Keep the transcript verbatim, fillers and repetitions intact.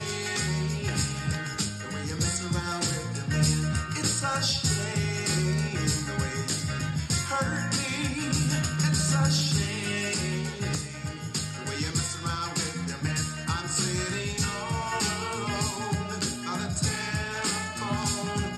The way you mess around with the man, it's a shame. The way you hurt me, it's a shame. The way you mess around with the man, I'm sitting all alone on a telephone.